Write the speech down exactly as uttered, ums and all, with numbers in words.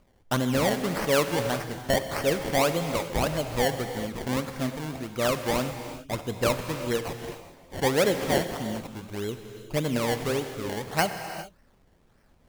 An American soldier has to peck so pardon that I have heard that the insurance companies regard one as the best of risks. So what a test he used to do, can the military school have